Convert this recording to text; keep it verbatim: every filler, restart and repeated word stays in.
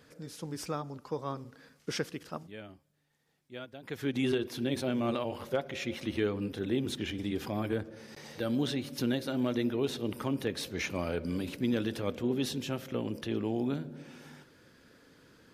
zum Islam und Koran beschäftigt haben. Ja. Ja, danke für diese zunächst einmal auch werkgeschichtliche und lebensgeschichtliche Frage. Da muss ich zunächst einmal den größeren Kontext beschreiben. Ich bin ja Literaturwissenschaftler und Theologe